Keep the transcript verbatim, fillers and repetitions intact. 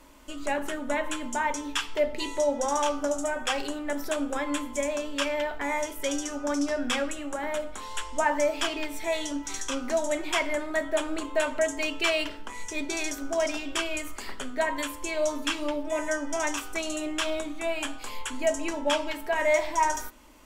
Reach out to everybody, the people all over, brighten up someone's day, yeah. I say you on your merry way, while the haters hate, go ahead and let them eat the birthday cake. It is what it is, got the skills, you wanna run, staying in shape. Yep, you always gotta have